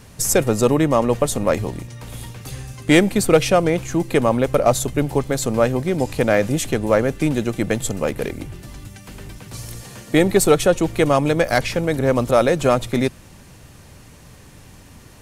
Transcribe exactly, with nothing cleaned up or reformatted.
सिर्फ जरूरी मामलों पर सुनवाई होगी। पीएम की सुरक्षा में चूक के मामले पर आज सुप्रीम कोर्ट में सुनवाई होगी। मुख्य न्यायाधीश की अगुवाई में तीन जजों की बेंच सुनवाई करेगी। पीएम की सुरक्षा चूक के मामले में एक्शन में गृह मंत्रालय जांच के लिए